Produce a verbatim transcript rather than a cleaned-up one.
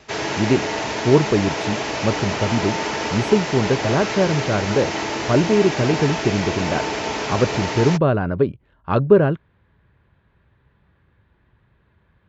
இதில் போர் பயிற்சி மற்றும் கவிதை, இசை போன்ற கலாச்சாரம் சார்ந்த பல்வேறு கலைகளை தெரிந்து கொண்டார். அவற்றில் பெரும்பாலானவை அக்பரால்